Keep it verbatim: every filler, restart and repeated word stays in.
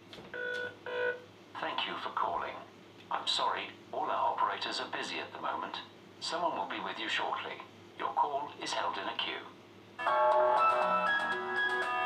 Thank you for calling. I'm sorry, all our operators are busy at the moment. Someone will be with you shortly. Your call is held in a queue.